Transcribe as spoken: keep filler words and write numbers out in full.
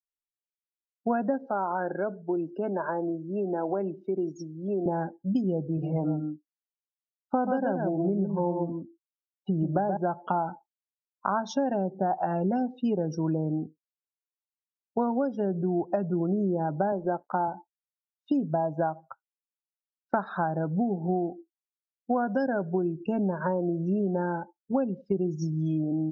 ودفع الرب الكنعانيين والفريزيين بيدهم، فضربوا منهم في بازق عشرة آلاف رجل. ووجدوا أدونيا بازق في بازق، فحاربوه وضربوا الكنعانيين والفريزيين.